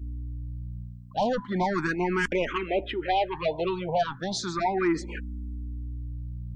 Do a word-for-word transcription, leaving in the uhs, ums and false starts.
I hope you know that no matter how much you have or how little you have, this is always